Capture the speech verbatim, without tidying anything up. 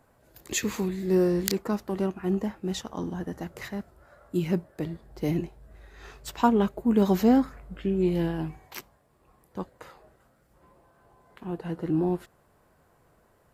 شوفوا لي كارطون اللي راه عنده ما شاء الله. هذا تاع كريب يهبل تاني سبحان الله. كولور فيغ بلي توب. عاود هذا الموف